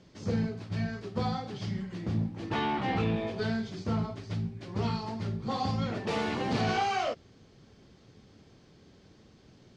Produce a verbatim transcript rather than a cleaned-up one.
Said everybody shoot me. Then she stops around the corner.